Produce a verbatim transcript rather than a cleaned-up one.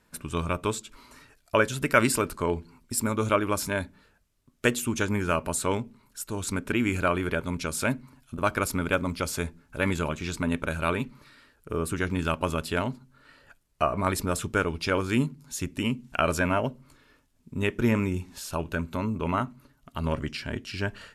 tú zohratosť. Ale čo sa týka výsledkov, my sme odohrali vlastne päť súťažných zápasov, z toho sme tri vyhrali v riadnom čase a dvakrát sme v riadnom čase remizovali, čiže sme neprehrali súťažný zápas zatiaľ. A mali sme za superov Chelsea, City, Arsenal, nepríjemný Southampton doma a Norwich. Hej. Čiže